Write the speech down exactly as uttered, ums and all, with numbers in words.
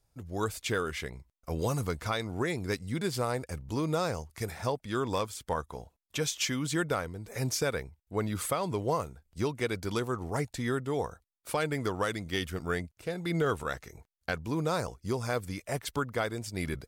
worth cherishing. A one-of-a-kind ring that you design at Blue Nile can help your love sparkle. Just choose your diamond and setting. When you've found the one, you'll get it delivered right to your door. Finding the right engagement ring can be nerve-wracking. At Blue Nile, you'll have the expert guidance needed